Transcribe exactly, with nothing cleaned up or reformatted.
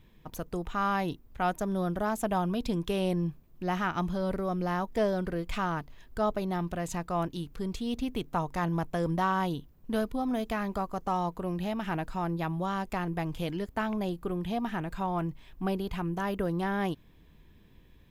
ศัตรูพ่ายเพราะจำนวนราษฎรไม่ถึงเกณฑ์และหากอำเภอรวมแล้วเกินหรือขาดก็ไปนำประชากรอีกพื้นที่ที่ติดต่อกันมาเติมได้โดยผู้อำนวยการกกต.กรุงเทพมหานครย้ำว่าการแบ่งเขตเลือกตั้งในกรุงเทพมหานครไม่ได้ทำได้โดยง่าย